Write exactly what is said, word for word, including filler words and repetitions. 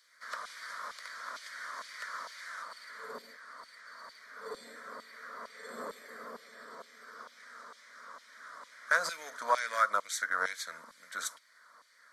As he walked away, lighting up a cigarette and just